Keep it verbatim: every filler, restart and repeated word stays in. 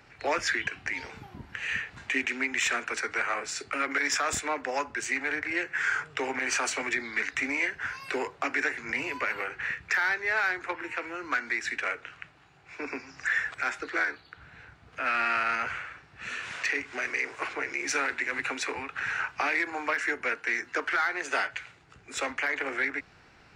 बहुत स्वीट है तीनों। Did you mean Nishant touch at the house? uh, मेरी सास माँ बहुत बिजी मेरे लिए, तो मेरी सास माँ मुझे मिलती नहीं है, तो अभी तक नहीं। Bye bye Tanya, I'm probably coming on Monday, sweetheart. That's the plan. Uh, take my name. Oh, my knees are hurting. I've become so old. I'll get Mumbai for your birthday. The plan is that. So I'm planning to have a very big